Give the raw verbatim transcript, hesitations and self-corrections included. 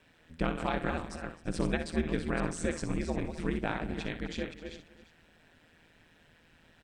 done five rounds. And so next week is round six, and he's only three back in the championship.